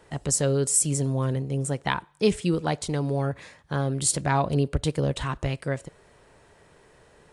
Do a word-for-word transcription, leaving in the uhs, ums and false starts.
episodes, season one, and things like that. If you would like to know more um, just about any particular topic, or if